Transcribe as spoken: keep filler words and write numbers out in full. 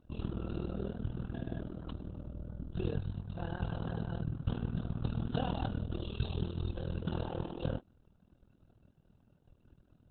This time,